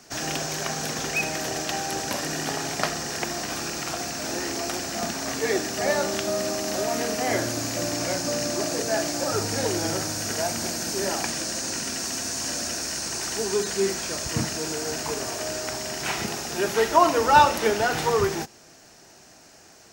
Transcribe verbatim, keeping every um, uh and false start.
Okay, tabs, I want in there. Look at that quarter pin there. Yeah. Pull this gauge shut first, then we'll get out. And if they go in the round pin, that's where we can